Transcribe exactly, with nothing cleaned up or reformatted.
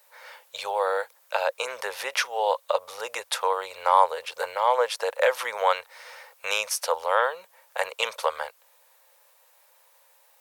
your uh, individual obligatory knowledge, the knowledge that everyone needs to learn and implement.